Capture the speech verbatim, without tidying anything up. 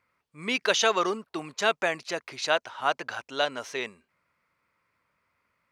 मी कशावरून तुमच्या पँटच्या खिशात हात घातला नसेन.